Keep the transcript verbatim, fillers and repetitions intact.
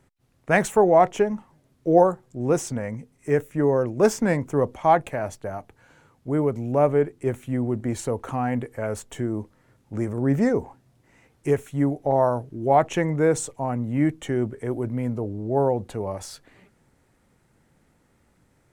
Thanks for watching or listening. If you're listening through a podcast app, we would love it if you would be so kind as to leave a review. If you are watching this on YouTube, it would mean the world to us